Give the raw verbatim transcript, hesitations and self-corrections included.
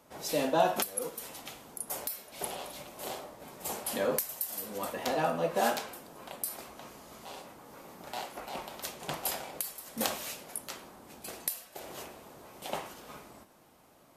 Stand back. Nope. Nope. We want the head out like that. No.